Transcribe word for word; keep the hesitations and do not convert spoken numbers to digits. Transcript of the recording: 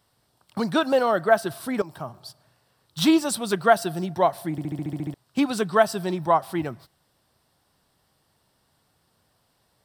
When good men are aggressive, freedom comes. Jesus was aggressive and he brought freedom. He was aggressive and he brought freedom.